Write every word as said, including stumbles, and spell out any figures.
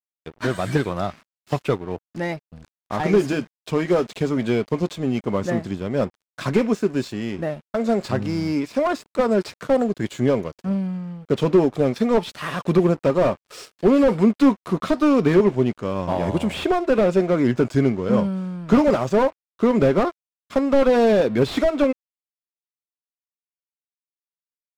를 만들거나 법적으로. 네. 아 근데 알겠습니다. 이제 저희가 계속 이제 던터치미니까 말씀드리자면 네. 가계부 쓰듯이 네. 항상 자기 음. 생활 습관을 체크하는 거 되게 중요한 것 같아요. 음. 그러니까 저도 그냥 생각 없이 다 구독을 했다가 어느 날 문득 그 카드 내역을 보니까 어. 야 이거 좀 심한데라는 생각이 일단 드는 거예요. 음. 그러고 나서 그럼 내가 한 달에 몇 시간 정도